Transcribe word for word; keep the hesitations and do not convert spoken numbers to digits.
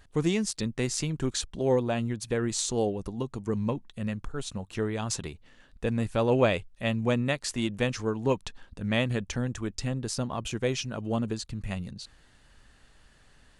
For the instant, they seemed to explore Lanyard's very soul with a look of remote and impersonal curiosity. Then they fell away, and when next the adventurer looked, the man had turned to attend to some observation of one of his companions.